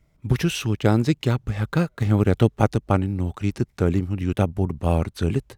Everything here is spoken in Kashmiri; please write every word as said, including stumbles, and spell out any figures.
بہٕ چھس سونچان ز کیا بہٕ ہیکا کینٛہو ریتو پتہٕ پنٕنۍ نوکری تہٕ تعلیم ہنٛد یوتاہ بوٚڑ بار ژٲلِتھ ۔